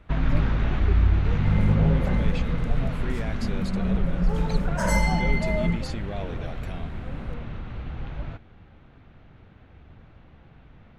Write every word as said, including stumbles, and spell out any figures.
For more information, free access to other messages, go to E B C Raleigh dot com.